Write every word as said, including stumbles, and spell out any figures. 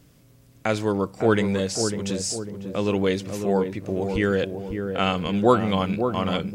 as we're recording this, recording which this, is which is a little ways before little ways people before will hear it, will hear it um, I'm working um, on, working on a